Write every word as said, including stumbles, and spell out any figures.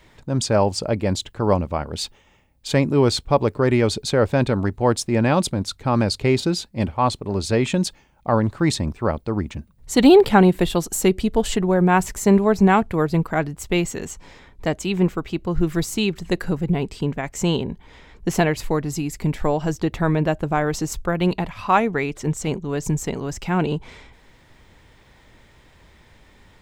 themselves against coronavirus. Saint Louis Public Radio's Sarah Fenton reports the announcements come as cases and hospitalizations are increasing throughout the region. City and county officials say people should wear masks indoors and outdoors in crowded spaces. That's even for people who've received the covid nineteen vaccine. The Centers for Disease Control has determined that the virus is spreading at high rates in Saint Louis and Saint Louis County,